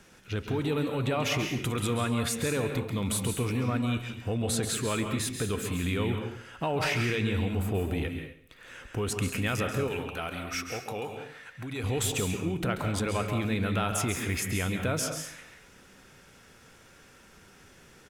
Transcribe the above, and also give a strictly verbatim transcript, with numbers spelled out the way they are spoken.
že pôjde len o ďalšie utvrdzovanie v stereotypnom stotožňovaní homosexuality s pedofíliou a o šírenie homofóbie. Poľský kňaz a teológ Dariusz Oko bude hosťom ultrakonzervatívnej nadácie Christianitas,